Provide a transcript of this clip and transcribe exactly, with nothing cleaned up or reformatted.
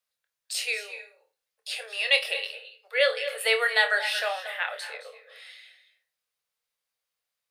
to communicate, really, because they were never shown how to.